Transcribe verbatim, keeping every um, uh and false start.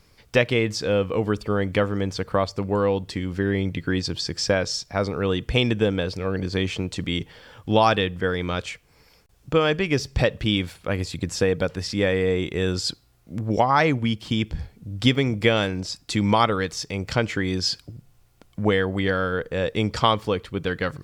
decades of overthrowing governments across the world to varying degrees of success hasn't really painted them as an organization to be lauded very much. But my biggest pet peeve, I guess you could say, about the C I A is why we keep giving guns to moderates in countries where we are uh, in conflict with their government.